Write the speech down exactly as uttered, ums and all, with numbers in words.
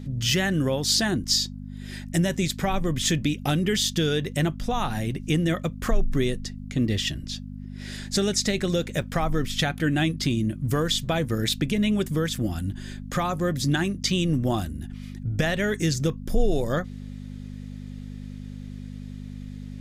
general sense, and that these proverbs should be understood and applied in their appropriate conditions. So let's take a look at Proverbs chapter nineteen, verse by verse, beginning with verse one. Proverbs nineteen one. Better is the poor